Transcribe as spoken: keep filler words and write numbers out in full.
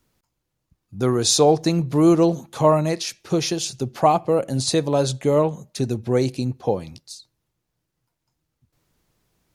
The resulting brutal carnage pushes the proper and civilized girl to the breaking point.